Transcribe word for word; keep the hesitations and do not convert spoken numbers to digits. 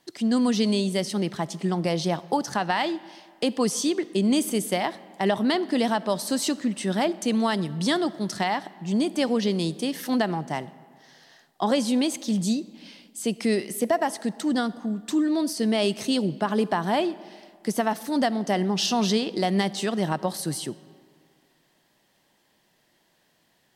qu'une homogénéisation des pratiques langagières au travail est possible et nécessaire, alors même que les rapports socioculturels témoignent bien au contraire d'une hétérogénéité fondamentale. En résumé, ce qu'il dit, c'est que c'est pas parce que tout d'un coup, tout le monde se met à écrire ou parler pareil que ça va fondamentalement changer la nature des rapports sociaux.